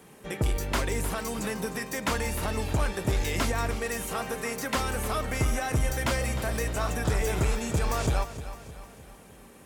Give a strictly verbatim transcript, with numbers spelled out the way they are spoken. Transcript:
बड़े सानू निंद दे बड़े सानू भंड दे यार मेरे संत दे जबान सांभे यारियां ते मेरी थले दंद दे।